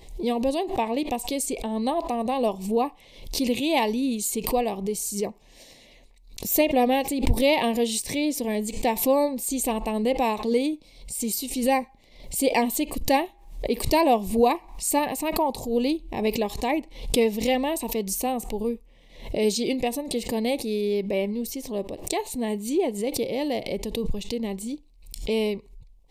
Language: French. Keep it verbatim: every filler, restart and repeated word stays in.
Ils ont besoin de parler parce que c'est en entendant leur voix qu'ils réalisent c'est quoi leur décision. Simplement, tu sais, ils pourraient enregistrer sur un dictaphone s'ils s'entendaient parler, c'est suffisant. C'est en s'écoutant, écoutant leur voix, sans, sans contrôler avec leur tête, que vraiment ça fait du sens pour eux. Euh, j'ai une personne que je connais qui est ben, venue aussi sur le podcast, Nadie, elle disait qu'elle est autoprojetée, Nadie. Euh,